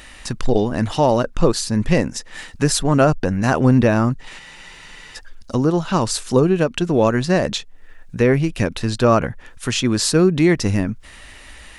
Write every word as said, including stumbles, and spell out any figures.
to pull and haul at posts and pins, this one up and that one down. A little house floated up to the water's edge. There he kept his daughter, for she was so dear to him.